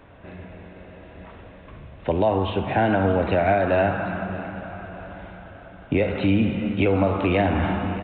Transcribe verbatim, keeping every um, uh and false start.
فالله سبحانه وتعالى يأتي يوم القيامة